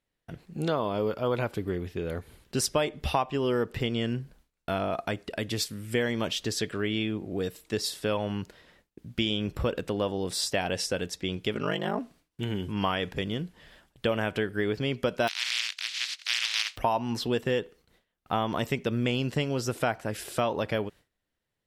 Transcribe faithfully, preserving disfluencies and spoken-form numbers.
No, I, w- I would have to agree with you there. Despite popular opinion, uh, I, I just very much disagree with this film being put at the level of status that it's being given right now. Mm-hmm. My opinion. Don't have to agree with me, but that problems with it. Um, I think the main thing was the fact I felt like I was